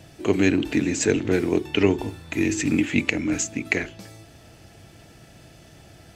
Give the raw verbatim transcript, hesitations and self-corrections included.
Comer utiliza el verbo trogo, que significa masticar.